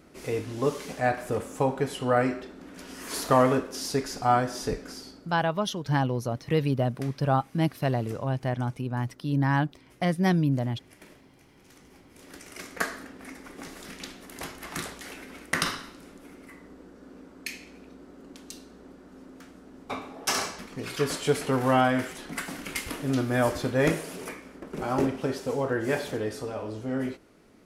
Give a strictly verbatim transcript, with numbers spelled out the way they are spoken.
A look at the Focusrite Scarlett six i six. Bár a vasúthálózat rövidebb útra megfelelő alternatívát kínál, ez nem minden eset. Okay, this just arrived in the mail today. I only placed the order yesterday, so that was very